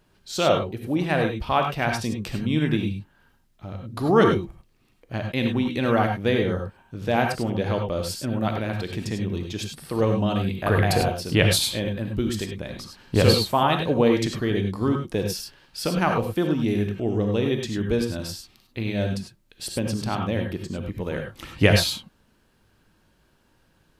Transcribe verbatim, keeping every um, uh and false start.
So if we had a podcasting community uh, group uh, and we interact there, that's going to help us, and we're not going to have to continually just throw money at ads and, yes. and, and boosting things. Yes. So find a way to create a group that's somehow affiliated or related to your business and spend some time there and get to know people there. Yes.